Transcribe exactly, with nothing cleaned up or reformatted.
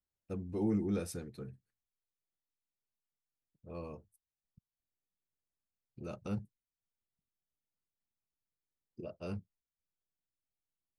طب قول قول اسامي طيب. اه. لا. لا.